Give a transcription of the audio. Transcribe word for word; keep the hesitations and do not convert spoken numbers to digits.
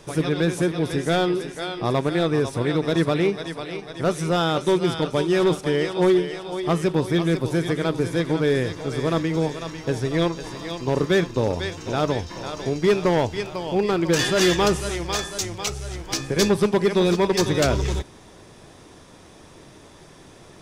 Simplemente el musical a la manera de Sonido Garibaldi. Gracias a todos mis compañeros que hoy hacen posible pues este gran festejo de, de su buen amigo el señor Norberto. Claro, cumpliendo un aniversario más. Tenemos un poquito del mundo musical.